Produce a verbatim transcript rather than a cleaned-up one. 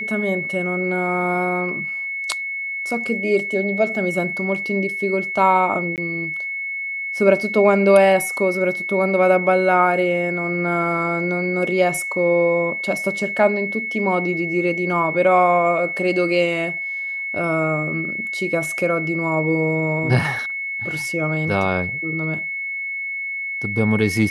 Esattamente, non so che dirti, ogni volta mi sento molto in difficoltà, mm, soprattutto quando esco, soprattutto quando vado a ballare, non, non- non riesco, cioè sto cercando in tutti i modi di dire di no, però credo che ehm, ci cascherò di nuovo prossimamente, Dai, secondo me. dobbiamo resistere.